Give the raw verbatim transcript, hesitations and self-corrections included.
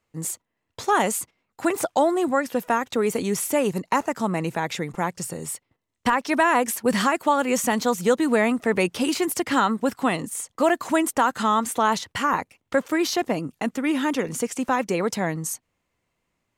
Plus, Quince only works with factories that use safe and ethical manufacturing practices. Pack your bags with high-quality essentials you'll be wearing for vacations to come with Quince. Go to quince.com slash pack for free shipping and three sixty-five day returns.